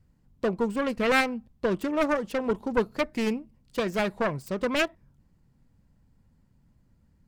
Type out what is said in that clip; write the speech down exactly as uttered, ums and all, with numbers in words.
Tổng cục Du lịch Thái Lan tổ chức lễ hội trong một khu vực khép kín trải dài khoảng sáu trăm mét.